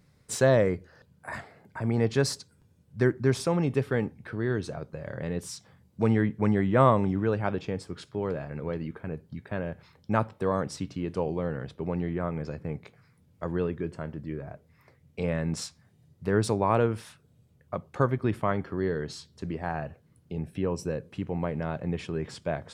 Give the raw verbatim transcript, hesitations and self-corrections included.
say, I mean, it just, there, there's so many different careers out there, and it's, when you're when you're young, you really have the chance to explore that in a way that you kind of, you kind of, not that there aren't C T E adult learners, but when you're young is, I think, a really good time to do that. And there's a lot of uh, perfectly fine careers to be had in fields that people might not initially expect.